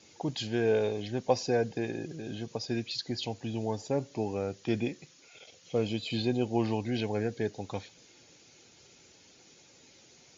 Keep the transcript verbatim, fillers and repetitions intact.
Écoute, je vais, euh, je vais passer à des, je vais passer à des petites questions plus ou moins simples pour euh, t'aider. Enfin, je suis généreux aujourd'hui, j'aimerais bien payer ton café.